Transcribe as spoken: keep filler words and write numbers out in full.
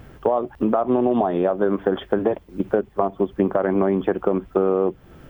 Dar nu numai, avem fel și fel de activități, v-am spus, prin care noi încercăm să